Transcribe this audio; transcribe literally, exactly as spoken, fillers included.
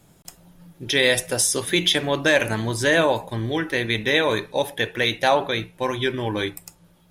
Ĝi estas sufiĉe moderna muzeo kun multaj videoj ofte plej taŭgaj por junuloj.